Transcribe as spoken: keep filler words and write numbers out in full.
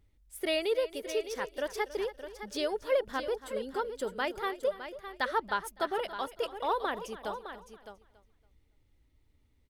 ଶ୍ରେଣୀରେ କିଛି ଛାତ୍ରଛାତ୍ରୀ ଯେଉଁଭଳି ଭାବେ ଚୁଇଙ୍ଗମ୍ ଚୋବାଇଥାନ୍ତି, ତାହା ବାସ୍ତବରେ ଅତି ଅମାର୍ଜିତ